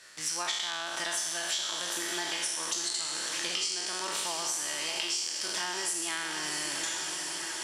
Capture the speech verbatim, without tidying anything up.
zwłaszcza teraz we wszechobecnych mediach społecznościowych, jakieś metamorfozy, jakieś totalne zmiany.